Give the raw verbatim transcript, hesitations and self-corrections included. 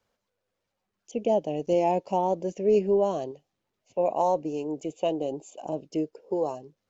Together they are called the Three Huan, for all being descendants of Duke Huan.